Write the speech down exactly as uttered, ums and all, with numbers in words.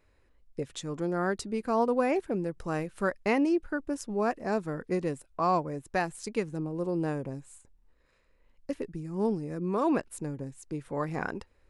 If children are to be called away from their play for any purpose whatever, it is always best to give them a little notice, if it be only a moment's notice beforehand.